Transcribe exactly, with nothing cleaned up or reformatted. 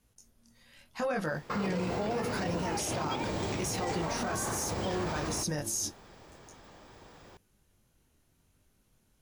However, nearly all of Cunningham's stock is held in trusts owned by the Smiths.